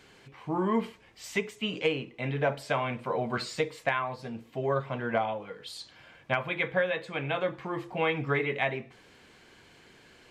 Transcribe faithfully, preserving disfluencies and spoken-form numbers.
Proof sixty-eight ended up selling for over six thousand four hundred dollars. Now if we compare that to another Proof coin graded at a